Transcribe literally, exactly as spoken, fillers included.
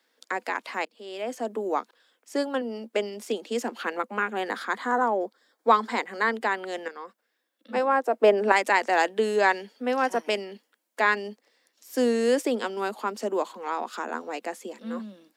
อากาศถ่ายเทได้สะดวกซึ่งมันเป็นสิ่งที่สำคัญมากๆเลยนะคะถ้าเราวางแผนทางด้านการเงินนะเนาะไม่ว่าจะเป็นรายจ่ายแต่ละเดือนไม่ว่าจะเป็นการซื้อสิ่งอำนวยความสะดวกของเราอะค่ะหลังวัยเกษียณเนาะ